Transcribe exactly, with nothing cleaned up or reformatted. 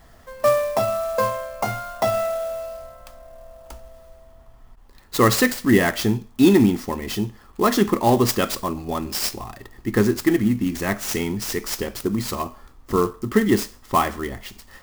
So our sixth reaction, enamine formation, we'll actually put all the steps on one slide because it's going to be the exact same six steps that we saw for the previous five reactions.